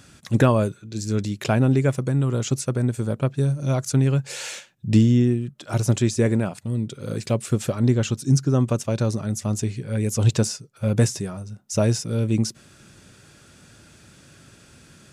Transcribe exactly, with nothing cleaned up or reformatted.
Und genau, so die Kleinanlegerverbände oder Schutzverbände für Wertpapieraktionäre, die hat es natürlich sehr genervt. Ne? Und äh, ich glaube, für, für Anlegerschutz insgesamt war zwanzig einundzwanzig äh, jetzt auch nicht das äh, beste Jahr. Sei es äh, wegen